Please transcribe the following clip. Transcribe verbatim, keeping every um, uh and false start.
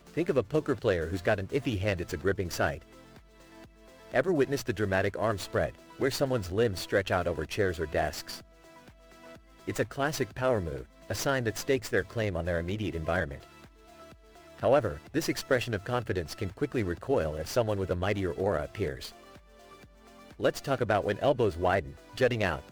Think of a poker player who's got an iffy hand. It's a gripping sight. Ever witnessed the dramatic arm spread, where someone's limbs stretch out over chairs or desks? It's a classic power move, a sign that stakes their claim on their immediate environment. However, this expression of confidence can quickly recoil as someone with a mightier aura appears. Let's talk about when elbows widen, jutting out,